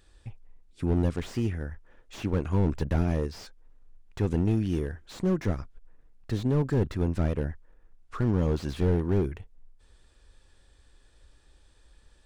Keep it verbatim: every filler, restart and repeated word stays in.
You will never see her. She went home to dyes. Till the new year, Snowdrop. 'Tis no good to invite her. Primrose is very rude.